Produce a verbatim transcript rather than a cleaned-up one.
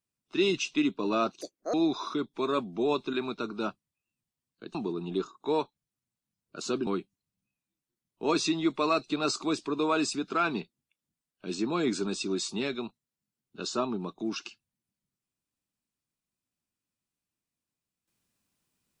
Три-четыре палатки. Ух, и поработали мы тогда. Хотя было нелегко, особенно зимой. Осенью палатки насквозь продувались ветрами, а зимой их заносило снегом до самой макушки.